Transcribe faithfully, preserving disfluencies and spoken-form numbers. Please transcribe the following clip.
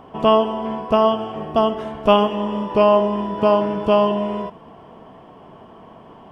bum bum bum bum bum bum bum.